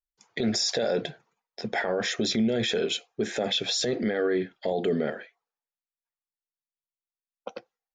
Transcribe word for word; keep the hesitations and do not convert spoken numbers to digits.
Instead, the parish was united with that of Saint Mary Aldermary.